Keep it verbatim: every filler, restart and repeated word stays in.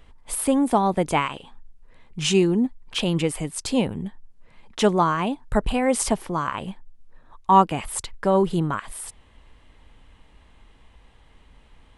sings all the day. June changes his tune. July prepares to fly. August, go he must.